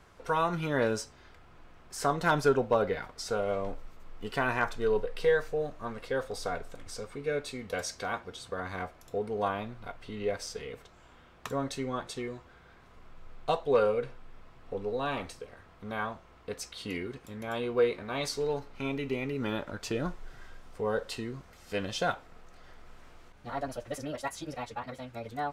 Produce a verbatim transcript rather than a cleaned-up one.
The problem here is sometimes it'll bug out, so you kind of have to be a little bit careful on the careful side of things. So if we go to desktop, which is where I have hold the line.pdf saved, you're going to want to upload hold the line to there. And now it's queued, and now you wait a nice little handy dandy minute or two for it to finish up. Now I've done this with This Is Me, which that's sheet music I actually got and everything. Very good to know.